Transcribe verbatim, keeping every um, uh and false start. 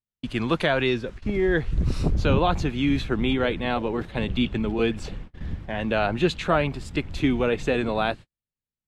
You can look out is up here, so lots of views for me right now, but we're kind of deep in the woods, and uh, I'm just trying to stick to what I said in the last